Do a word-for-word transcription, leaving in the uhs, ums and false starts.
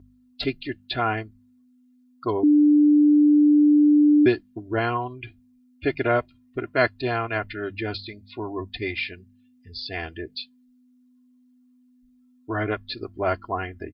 take your time, go a bit round, pick it up, put it back down after adjusting for rotation, and sand it right up to the black line that